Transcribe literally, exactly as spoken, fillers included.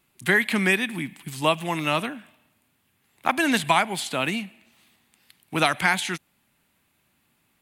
very committed. We've, we've loved one another. I've been in this Bible study with our pastors